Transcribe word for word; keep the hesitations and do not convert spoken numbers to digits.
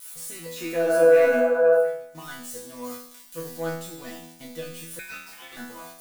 See that you guys are ready. Mine said Nora. For one to win, and don't you forget.